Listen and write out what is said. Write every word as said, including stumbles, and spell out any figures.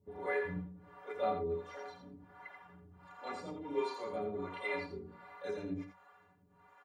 away without little trace. When someone goes to a battle with cancer, as in